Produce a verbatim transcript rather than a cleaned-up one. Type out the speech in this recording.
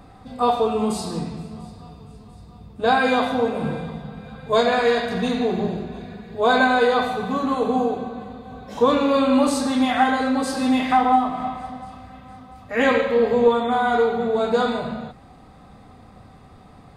أخو المسلم لا يخونه ولا يكذبه ولا يخذله. كل المسلم على المسلم حرام، عرضه وماله ودمه.